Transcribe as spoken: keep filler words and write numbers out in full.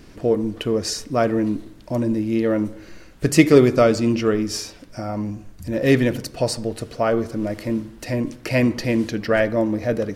important to us later in, on in the year, and particularly with those injuries, um, you know, even if it's possible to play with them, they can tend, can tend to drag on. We had that